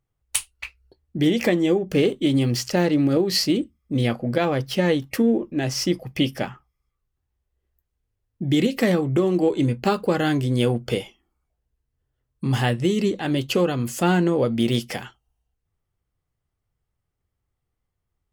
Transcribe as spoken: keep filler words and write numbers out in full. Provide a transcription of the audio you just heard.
Birika nyeupe yenye mstari mweusi ni ya kugawa chai tu na si kupika. Birika ya udongo imepakwa rangi nyeupe. Mhadhiri amechora mfano wa birika.